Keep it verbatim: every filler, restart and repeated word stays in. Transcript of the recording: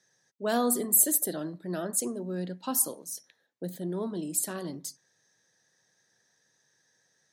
Wells insisted on pronouncing the word apostles with the normally silent